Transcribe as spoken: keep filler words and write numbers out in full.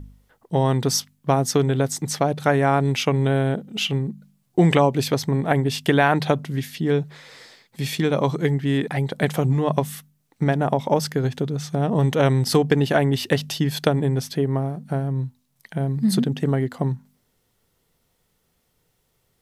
Und das war so in den letzten zwei, drei Jahren schon, äh, schon unglaublich, was man eigentlich gelernt hat, wie viel, wie viel da auch irgendwie einfach nur auf Männer auch ausgerichtet ist. Ja? Und ähm, so bin ich eigentlich echt tief dann in das Thema, ähm, ähm, mhm. zu dem Thema gekommen.